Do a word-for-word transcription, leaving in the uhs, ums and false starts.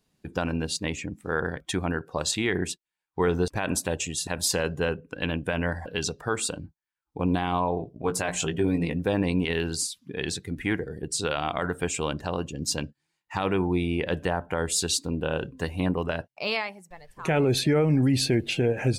we've done in this nation for two hundred plus years, where the patent statutes have said that an inventor is a person. Well, now what's actually doing the inventing is is a computer. It's uh, artificial intelligence. And how do we adapt our system to, to handle that? A I has been a topic. Carlos, your own research uh, has